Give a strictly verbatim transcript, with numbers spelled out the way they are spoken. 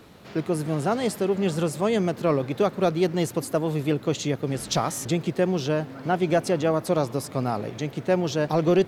Tylko związane jest to również z rozwojem metrologii. Tu akurat jednej z podstawowych wielkości, jaką jest czas. Dzięki temu, że nawigacja działa coraz doskonalej. Dzięki temu, że algorytmy